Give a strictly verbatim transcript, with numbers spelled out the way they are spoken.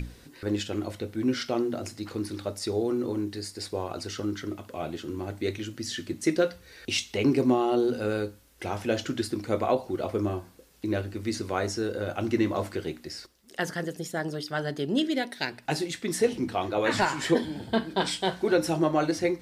Wenn ich dann auf der Bühne stand, also die Konzentration und das, das war also schon, schon abartig und man hat wirklich ein bisschen gezittert. Ich denke mal, äh, klar, vielleicht tut es dem Körper auch gut, auch wenn man in einer gewissen Weise äh, angenehm aufgeregt ist. Also kannst du jetzt nicht sagen, so, ich war seitdem nie wieder krank? Also ich bin selten krank, aber ich, ich, ich, gut, dann sagen wir mal, das hängt